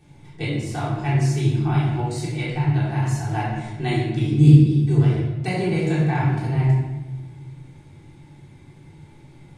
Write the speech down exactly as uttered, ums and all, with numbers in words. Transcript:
เป็น สองพันสี่ร้อยหกสิบเอ็ด ล้านดอลลาร์สหรัฐในปีนี้อีกด้วยแต่ยังไงก็ตามทนาย